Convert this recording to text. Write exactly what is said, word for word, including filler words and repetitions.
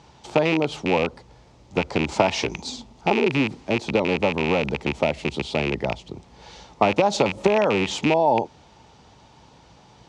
famous work, The Confessions. How many of you, incidentally, have ever read The Confessions of Saint Augustine? All right, that's a very small